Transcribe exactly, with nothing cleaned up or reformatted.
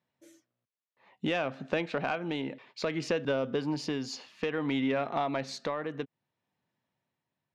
Yeah, thanks for having me. So, like you said, the business is Fitter Media. Um, I started the